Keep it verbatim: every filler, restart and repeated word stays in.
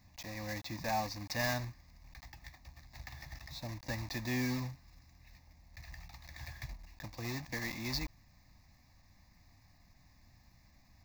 January two thousand ten. Something to do. Completed. Very easy.